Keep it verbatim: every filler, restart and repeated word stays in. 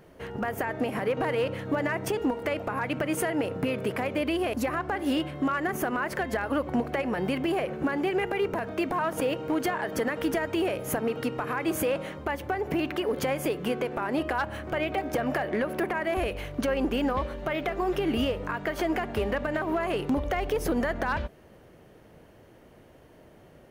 बरसात में हरे भरे वनाच्छित मुक्ताई पहाड़ी परिसर में भीड़ दिखाई दे रही है। यहाँ पर ही मानव समाज का जागरूक मुक्ताई मंदिर भी है। मंदिर में बड़ी भक्ति भाव से पूजा अर्चना की जाती है। समीप की पहाड़ी से पचपन फीट की ऊंचाई से गिरते पानी का पर्यटक जमकर लुत्फ उठा रहे हैं, जो इन दिनों पर्यटकों के लिए आकर्षण का केंद्र बना हुआ है। मुक्ताई की सुंदरता